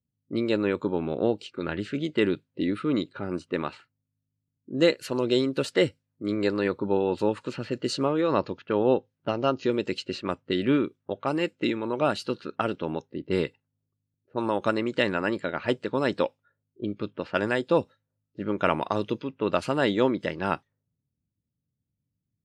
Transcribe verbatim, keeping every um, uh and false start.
人間の欲望も大きくなりすぎてるっていうふうに感じてます。で、その原因として人間の欲望を増幅させてしまうような特徴をだんだん強めてきてしまっているお金っていうものが一つあると思っていて、そんなお金みたいな何かが入ってこないと、インプットされないと自分からもアウトプットを出さないよみたいな、